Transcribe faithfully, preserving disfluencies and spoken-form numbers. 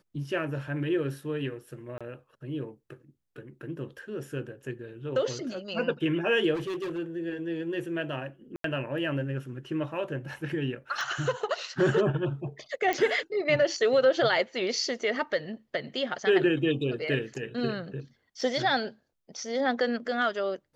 一下子还没有说有什么很有本本本土特色的这个肉，都是移民。它的品牌的有一些就是那个那个类似麦当麦当劳一样的那个什么 Tim Horton， 它这个有。感觉那边的食物都是来自于世界，它本本地好像对对对对对对对，嗯，实际上实际上跟跟澳洲